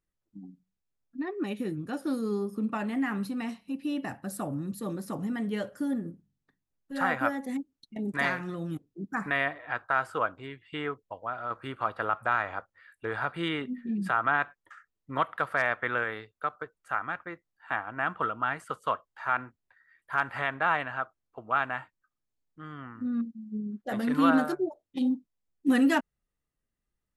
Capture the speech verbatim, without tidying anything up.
อืมนั่นหมายถึงก็คือคุณปอนแนะนำใช่ไหมให้พี่แบบผสมส่วนผสมให้มันเยอะขึ้นเพื่อใช่ครับเพื่อจะให้มันในจางลงอย่างนี้ป่ะในอัตราส่วนที่พี่บอกว่าเออพี่พอจะรับได้ครับหรือถ้าพี่อืมสามารถงดกาแฟไปเลยก็ไปสามารถไปหาน้ำผลไม้สดๆทานทานแทนได้นะครับผมว่านะอืมอืมแต่บางทีอย่างเช่นว่า มันก็เหมือนกับ